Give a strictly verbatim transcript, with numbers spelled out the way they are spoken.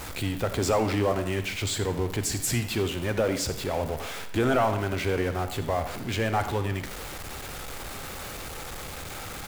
Taký, také zaužívané niečo, čo si robil, keď si cítil, že nedarí sa ti, alebo generálny manažér je na teba, že je naklonený.